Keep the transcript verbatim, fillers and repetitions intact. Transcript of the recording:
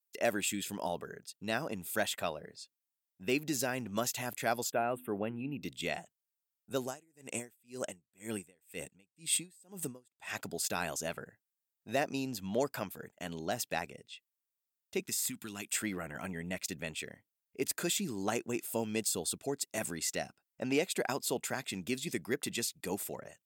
Evershoes from Allbirds, now in fresh colors. They've designed must-have travel styles for when you need to jet. The lighter-than-air feel and barely-there fit make these shoes some of the most packable styles ever. That means more comfort and less baggage. Take the super light Tree Runner on your next adventure. Its cushy, lightweight foam midsole supports every step, and the extra outsole traction gives you the grip to just go for it.